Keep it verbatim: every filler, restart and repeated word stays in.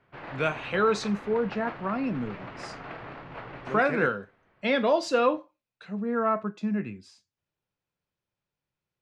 the Harrison Ford, Jack Ryan movies, Predator, okay. and also Career Opportunities.